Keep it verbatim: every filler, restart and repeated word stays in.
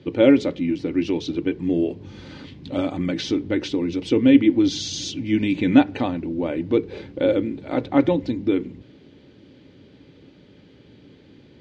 The parents had to use their resources a bit more uh, and make, make stories up. So maybe it was unique in that kind of way. But um, I, I don't think that